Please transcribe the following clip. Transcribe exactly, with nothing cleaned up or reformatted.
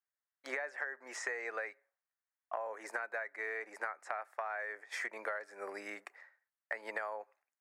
you guys heard me say, like, oh, he's not that good, he's not top five shooting guards in the league. And, you know,